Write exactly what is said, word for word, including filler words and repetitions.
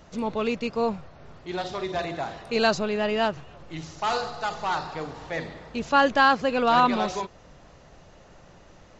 político i la solidaritat. I la solidaritat. I falta fa que ho fem. I falta hace que lo hagamos.